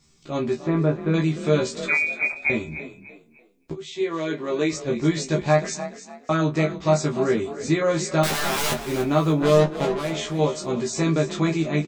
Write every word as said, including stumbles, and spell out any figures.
On December thirty-first, twenty fifteen, Bushiroad released the booster packs Style Deck Plus of Re Zero Star in Another World for Ray Schwartz on December twenty-eighth.